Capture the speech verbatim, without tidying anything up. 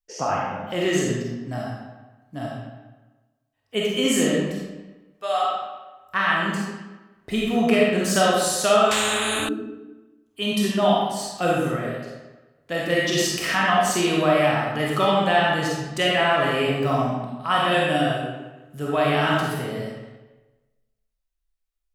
Fine. It isn't. No. No. It isn't, but... And people get themselves so into knots over it that they just cannot see a way out. They've gone down this dead alley and gone, I don't know the way out of here.